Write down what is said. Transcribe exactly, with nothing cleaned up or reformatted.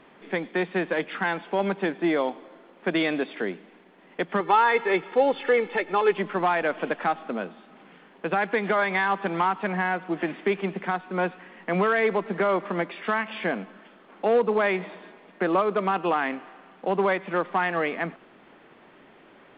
We think this is a transformative deal for the industry. It provides a full-stream technology provider for the customers. As I've been going out, and Martin has, we've been speaking to customers, and we're able to go from extraction all the way below the mud line, all the way to the refinery, and